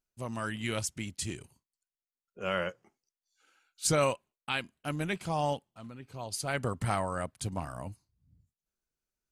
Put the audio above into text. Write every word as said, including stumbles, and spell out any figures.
of them are U S B two. All right. So I'm I'm gonna call I'm gonna call CyberPower up tomorrow.